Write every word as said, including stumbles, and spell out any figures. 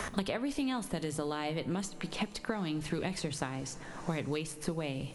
Like everything else that is alive, it must be kept growing through exercise, or it wastes away.